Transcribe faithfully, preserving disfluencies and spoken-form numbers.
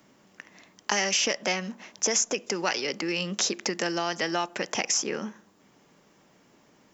I assured them, just stick to what you're doing, keep to the law, the law protects you.